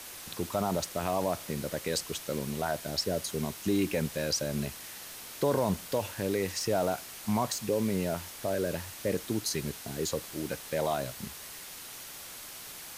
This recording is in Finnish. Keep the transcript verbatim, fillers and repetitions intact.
kun Kanadasta vähän avattiin tätä keskustelua, niin lähdetään sieltä suunnalta liikenteeseen, niin Toronto, eli siellä Max Domi ja Tyler Bertuzzi, nyt nämä isot uudet pelaajat, niin